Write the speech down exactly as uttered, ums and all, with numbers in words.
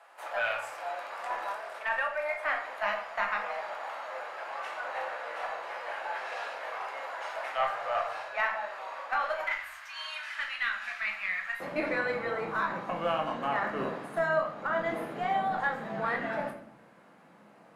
Can I over your tent? That that happened. Knock it off. Yeah. Oh, look at that steam coming out from my ear. It must be really, really hot. Oh, yeah. So on a scale of one to